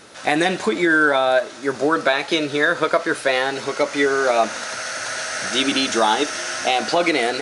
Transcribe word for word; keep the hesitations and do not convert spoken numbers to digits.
And then put your uh, your board back in here, hook up your fan, hook up your uh, D V D drive, and plug it in.